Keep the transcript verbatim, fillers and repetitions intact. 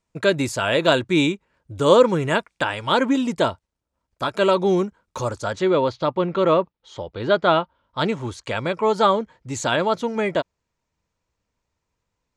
तांकां दिसाळें घालपी दर म्हयन्याक टायमार बील दिता. ताका लागून खर्चाचें वेवस्थापन करप सोंपें जाता आनी हुस्क्यामेकळो जावन दिसाळें वाचूंक मेळटा.